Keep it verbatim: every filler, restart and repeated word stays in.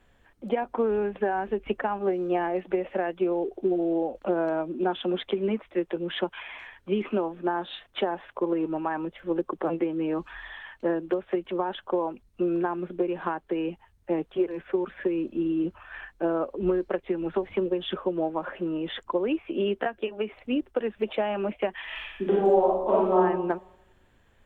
Дякую за зацікавлення ес бі ес Радіо у е, нашому шкільництві, тому що дійсно в наш час, коли ми маємо цю велику пандемію, е, досить важко нам зберігати е, ті ресурси, і е, ми працюємо зовсім в інших умовах, ніж колись. І так як весь світ призвичаємося до онлайн